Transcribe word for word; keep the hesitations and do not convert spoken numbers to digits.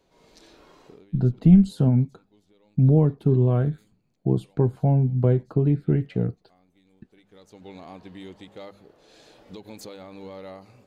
The theme song, "More to Life", was performed by Cliff Richard.